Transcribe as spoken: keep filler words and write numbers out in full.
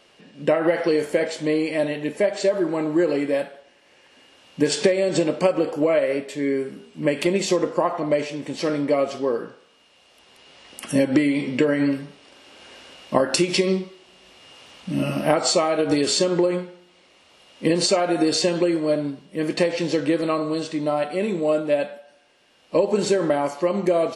directly affects me, and it affects everyone really that, that stands in a public way to make any sort of proclamation concerning God's Word. It would be during our teaching, uh, outside of the assembly, inside of the assembly when invitations are given on Wednesday night. Anyone that opens their mouth from God's